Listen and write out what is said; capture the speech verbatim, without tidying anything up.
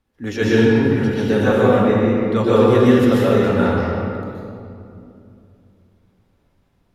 Le jeune qui vient d'avoir un bébé doit regarder le travail d'un âge.